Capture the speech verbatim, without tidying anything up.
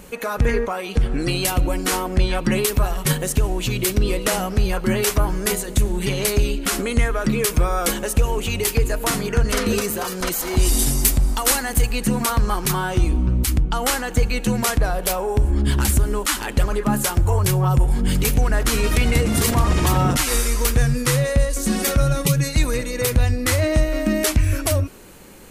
Pick a paper, me a go now, me a braver. Let's go, she did me a love, me a braver. Miss a two, hey, me never give up. Let's go, she did get her for me, don't release a message. I wanna take it to my mama, you. I wanna take it to my dada, oh. I so know, I don't want to pass and go, no, I go. They gonna give it to mama.